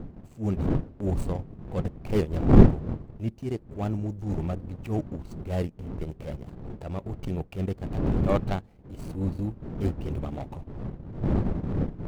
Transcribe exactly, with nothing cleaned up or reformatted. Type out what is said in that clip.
fundi uso kod keyo nyamburko. Nitiere kwan modhuro mag jous gari e piny Kenya, kama oting'o kembe kaka Toyota, Isuzu e kendo mamoko.